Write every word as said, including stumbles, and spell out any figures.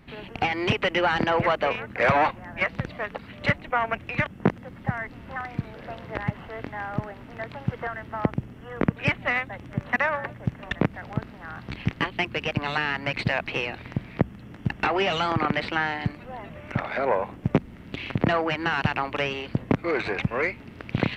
And neither do I know whether... Hello? Yes, Miss President. Just a moment. You're... To start telling me things that I should know, and, you know, things that don't involve you. Yes, sir. But Hello? I could kind of start working on. I think we're getting a line mixed up here. Are we alone on this line? Yes. Oh, hello. No, we're not, I don't believe. Who is this, Marie?